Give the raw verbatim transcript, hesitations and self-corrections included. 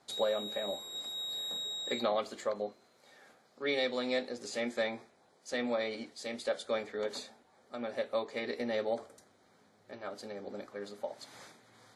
display on the panel. Acknowledge the trouble. Re-enabling it is the same thing, same way, same steps going through it. I'm going to hit OK to enable, and now it's enabled and it clears the faults.